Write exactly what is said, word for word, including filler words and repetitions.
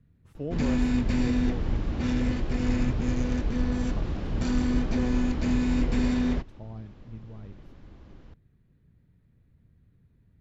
former time midway